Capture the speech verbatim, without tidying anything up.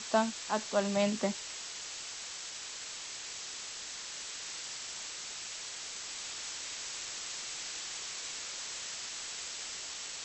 están actualmente.